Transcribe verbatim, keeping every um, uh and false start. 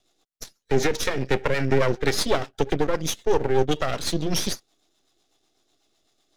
L'esercente prende altresì atto che dovrà disporre o dotarsi di un sistema